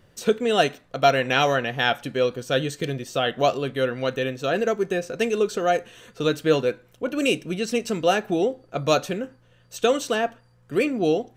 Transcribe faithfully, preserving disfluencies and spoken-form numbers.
It took me like about an hour and a half to build because I just couldn't decide what looked good and what didn't. So I ended up with this. I think it looks alright. So let's build it. What do we need? We just need some black wool, a button, stone slab, green wool,